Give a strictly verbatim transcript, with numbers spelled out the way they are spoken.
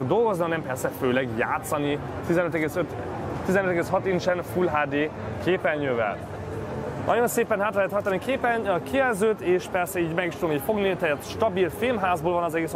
Dolgozni nem persze főleg játszani tizenöt egész hat incsen Full há dé képernyővel. Nagyon szépen hátra lehet hajtani a kijelzőt, és persze így meg is tudom így fogni, tehát stabil fémházból van az egész.